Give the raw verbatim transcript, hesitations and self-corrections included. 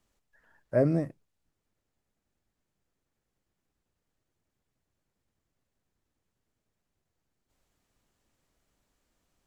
فاهمني؟